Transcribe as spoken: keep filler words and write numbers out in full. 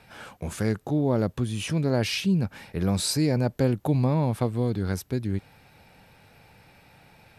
ont fait écho à la position de la Chine et lancé un appel commun en faveur du respect du